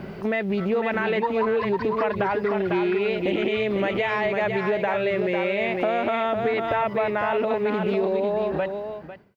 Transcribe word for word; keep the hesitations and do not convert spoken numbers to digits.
मैं वीडियो बना लेती हूँ, यूट्यूब पर डाल दूंगी, मजा आएगा वीडियो डालने में। हाँ बेटा बना लो वीडियो।